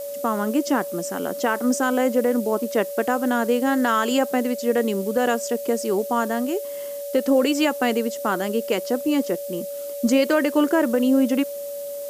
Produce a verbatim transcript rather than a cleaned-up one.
ਪਾਵਾਂਗੇ ਚਾਟ ਮਸਾਲਾ। ਚਾਟ ਮਸਾਲਾ ਜਿਹੜੇ ਨੂੰ ਬਹੁਤ ਹੀ ਚਟਪਟਾ ਬਣਾ ਦੇਗਾ। ਨਾਲ ਹੀ ਆਪਾਂ ਇਹਦੇ ਵਿੱਚ ਜਿਹੜਾ ਨਿੰਬੂ ਦਾ ਰਸ ਰੱਖਿਆ ਸੀ ਉਹ ਪਾ ਦਾਂਗੇ ਤੇ ਥੋੜੀ ਜਿਹੀ ਆਪਾਂ ਇਹਦੇ ਵਿੱਚ ਪਾ ਦਾਂਗੇ ਕੈਚਅਪ ਜਾਂ ਚਟਨੀ। ਜੇ ਤੁਹਾਡੇ ਕੋਲ ਘਰ ਬਣੀ ਹੋਈ ਜਿਹੜੀ